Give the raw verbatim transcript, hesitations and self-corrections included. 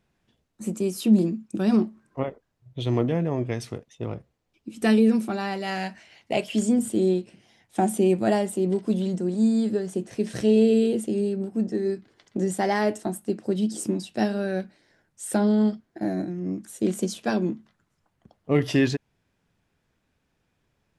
C'était sublime, vraiment. Ouais, j'aimerais bien aller en Grèce, ouais, c'est vrai. Et puis t'as raison, enfin, la, la, la cuisine, c'est enfin, c'est voilà, c'est beaucoup d'huile d'olive, c'est très frais, c'est beaucoup de, de salade, enfin, c'est des produits qui sont super euh, sains, euh, c'est c'est super bon. Ok,